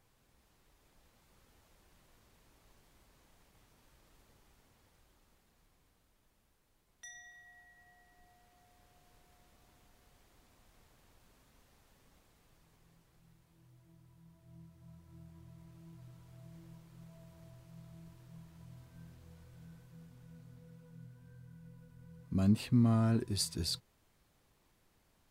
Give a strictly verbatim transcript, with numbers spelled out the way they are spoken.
Manchmal ist es